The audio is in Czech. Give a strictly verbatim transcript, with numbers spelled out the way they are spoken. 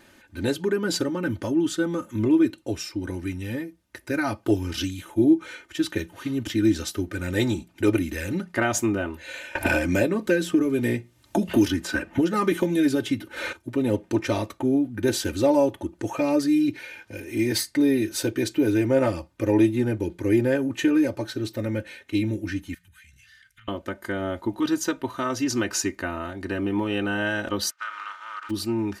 Dnes budeme s Romanem Paulusem mluvit o surovině, která po hříchu v české kuchyni příliš zastoupena není. Dobrý den. Krásný den. Jméno té suroviny kukuřice. Možná bychom měli začít úplně od počátku, kde se vzala, odkud pochází, jestli se pěstuje zejména pro lidi nebo pro jiné účely, a pak se dostaneme k jejímu užití v kuchyni. No, tak kukuřice pochází z Mexika, kde mimo jiné roste mnoho různých